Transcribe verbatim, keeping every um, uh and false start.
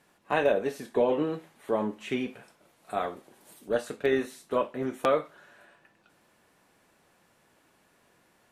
Hi there, this is Gordon from cheap recipes dot info.